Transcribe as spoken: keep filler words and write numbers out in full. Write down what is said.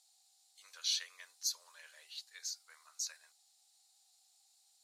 In der Schengen-Zone reicht es, wenn man seinen